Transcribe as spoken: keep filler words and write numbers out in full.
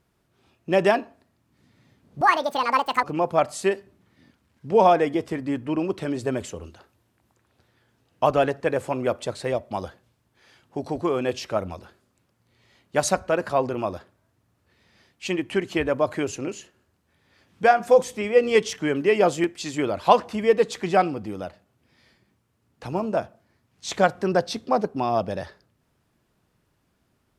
Neden? Bu hale getiren Adalet ve Kalkınma Partisi bu hale getirdiği durumu temizlemek zorunda. Adalette reform yapacaksa yapmalı. Hukuku öne çıkarmalı. Yasakları kaldırmalı. Şimdi Türkiye'de bakıyorsunuz, ben Fox T V'ye niye çıkıyorum diye yazıp çiziyorlar. Halk T V'ye de çıkacaksın mı diyorlar. Tamam da çıkarttığında çıkmadık mı habere?